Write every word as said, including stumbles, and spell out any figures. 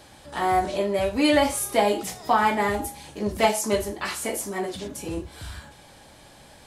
um, in their real estate, finance, investments and assets management team.